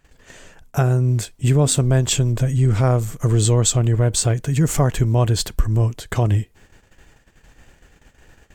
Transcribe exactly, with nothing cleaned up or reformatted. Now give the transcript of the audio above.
And you also mentioned that you have a resource on your website that you're far too modest to promote, Connie.